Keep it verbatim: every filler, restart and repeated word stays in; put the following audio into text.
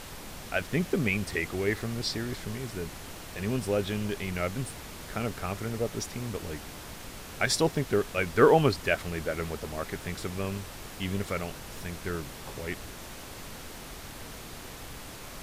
I think the main takeaway from this series for me is that anyone's legend, you know, I've been kind of confident about this team, but, like, I still think they're, like, they're almost definitely better than what the market thinks of them, even if I don't think they're quite